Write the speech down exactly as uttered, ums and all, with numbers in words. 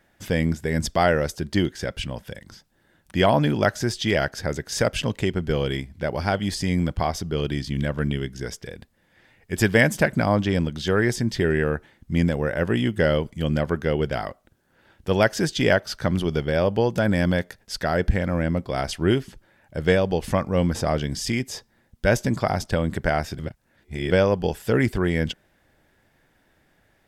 things, they inspire us to do exceptional things. The all-new Lexus G X has exceptional capability that will have you seeing the possibilities you never knew existed. Its advanced technology and luxurious interior mean that wherever you go, you'll never go without. The Lexus G X comes with available dynamic sky panorama glass roof, available front row massaging seats, best-in-class towing capacity, available thirty-three inch